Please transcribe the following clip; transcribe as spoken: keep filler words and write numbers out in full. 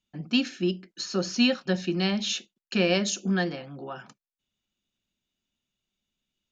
científic, Saussure defineix què és una llengua.